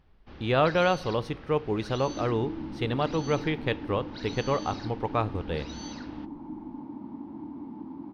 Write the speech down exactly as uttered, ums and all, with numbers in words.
ইয়াৰ দ্বাৰা চলচ্চিত্ৰ পৰিচালক আৰু চিনেমাটোগ্ৰাফীৰ ক্ষেত্ৰত তেখেতৰ আত্মপ্ৰকাশ ঘটে।